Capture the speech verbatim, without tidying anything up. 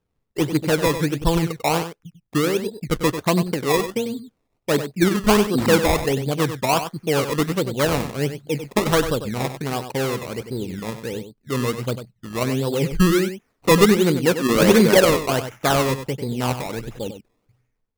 is because like, his opponents aren't good, but they come towards him. Like, these opponents are so bad they never boxed before, or they just like wear them, or it's, it's quite hard to like knock them out cold artificially in most ways, when they're just like running away from you. So I didn't even look, I didn't get a like, style of sticking knock out, it's just like,